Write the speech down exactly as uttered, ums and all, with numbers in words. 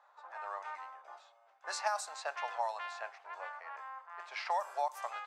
and their own heating units. This house in central Harlem is centrally located. It's a short walk from the